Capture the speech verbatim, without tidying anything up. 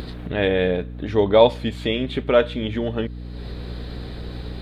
é, jogar o suficiente para atingir um ranking